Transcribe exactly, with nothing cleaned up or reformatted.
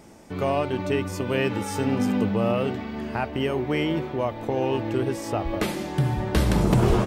God who takes away the sins of the world, happy are we who are called to his supper.